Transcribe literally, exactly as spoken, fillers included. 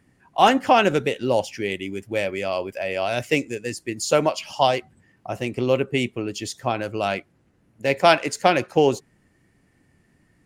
I'm kind of a bit lost, really, with where we are with A I. I think that there's been so much hype. I think a lot of people are just kind of like, they're kind of, it's kind of caused